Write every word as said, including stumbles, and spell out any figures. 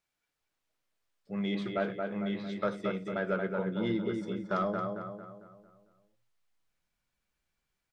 um nicho, um nicho de pacientes mais a ver comigo, assim, e tal.